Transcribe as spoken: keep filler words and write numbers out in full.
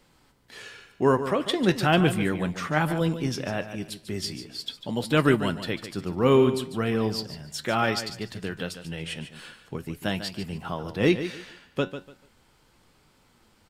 We're approaching the time of year when traveling is at its busiest. Almost everyone takes to the roads, rails, and skies to get to their destination for the Thanksgiving holiday. But